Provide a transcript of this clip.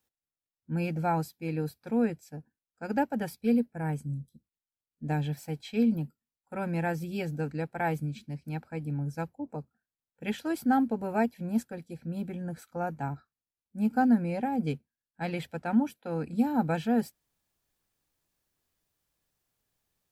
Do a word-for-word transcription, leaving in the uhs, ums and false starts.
Мы едва успели устроиться, когда подоспели праздники. Даже в сочельник, кроме разъездов для праздничных необходимых закупок, пришлось нам побывать в нескольких мебельных складах. Не экономии ради, а лишь потому, что я обожаю